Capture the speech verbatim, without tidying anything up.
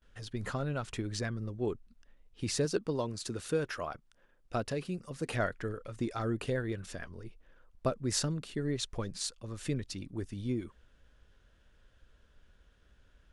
has been kind enough to examine the wood. He says it belongs to the fir tribe, partaking of the character of the Araucarian family, but with some curious points of affinity with the yew.